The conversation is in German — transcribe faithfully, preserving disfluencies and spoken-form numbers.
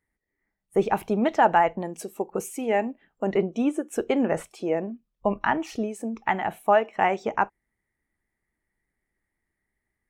Sich auf die Mitarbeitenden zu fokussieren und in diese zu investieren, um anschließend eine erfolgreiche Ab-